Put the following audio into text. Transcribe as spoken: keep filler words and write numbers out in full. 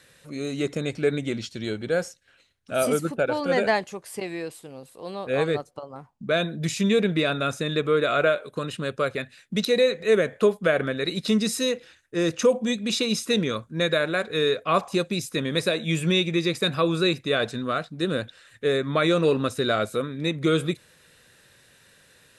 e, yeteneklerini geliştiriyor biraz. Aa, Siz Öbür futbolu tarafta da neden çok seviyorsunuz? Onu evet, anlat bana. ben düşünüyorum bir yandan seninle böyle ara konuşma yaparken. Bir kere evet, top vermeleri. İkincisi e, çok büyük bir şey istemiyor. Ne derler? E, altyapı istemiyor. Mesela yüzmeye gideceksen havuza ihtiyacın var, değil mi? E, mayon olması lazım. Ne gözlük